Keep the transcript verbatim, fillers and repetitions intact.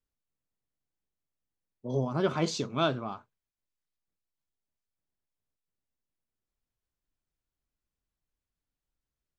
哦，那就还行了，是吧？